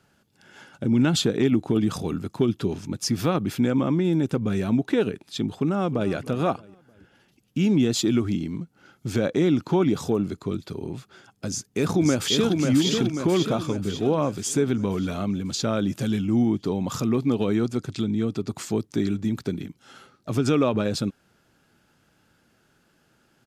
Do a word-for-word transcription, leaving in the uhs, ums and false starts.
האמונה שהאל הוא כל יכול וכל טוב מציבה בפני המאמין את הבעיה המוכרת, שמכונה בעיית הרע. אם יש אלוהים, והאל כל יכול וכל טוב, אז איך הוא מאפשר קיום של כל כך הרבה רוע וסבל בעולם, למשל התעללות או מחלות נוראיות וקטלניות התוקפות ילדים קטנים. אבל זו לא הבעיה שלנו.